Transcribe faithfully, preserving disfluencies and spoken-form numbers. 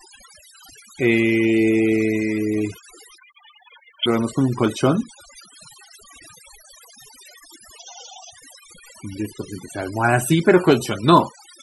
Eh, probemos con un colchón. Listo, almohada sí, pero colchón no.